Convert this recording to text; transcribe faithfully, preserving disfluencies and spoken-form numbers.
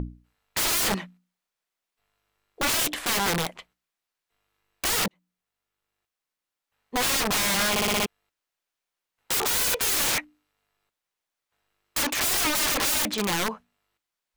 Dad! Wait for a minute. Dad! Never mind. I'm trying really hard, you know.